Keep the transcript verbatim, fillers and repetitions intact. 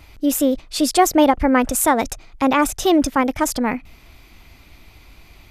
You see, she's just made up her mind to sell it, and asked him to find a customer.